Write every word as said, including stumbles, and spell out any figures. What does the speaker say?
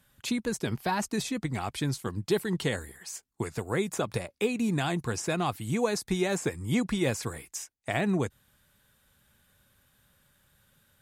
Cheapest and fastest shipping options from different carriers, with rates up to eighty-nine percent off U S P S and U P S rates. And with